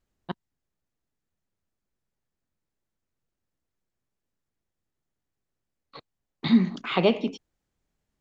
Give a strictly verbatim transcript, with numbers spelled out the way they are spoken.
حاجات كتير.